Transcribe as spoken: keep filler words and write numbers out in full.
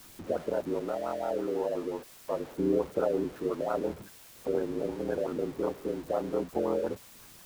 tradicional o a los partidos tradicionales que venían generalmente ostentando el poder,